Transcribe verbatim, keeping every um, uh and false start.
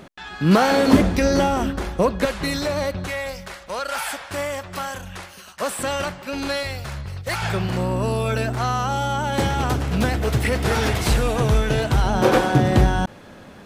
मैं निकला ओ गड्डी लेके ओ रास्ते पर ओ सड़क में एक मोड़ आया, मैं उठे दिल छोड़ आया।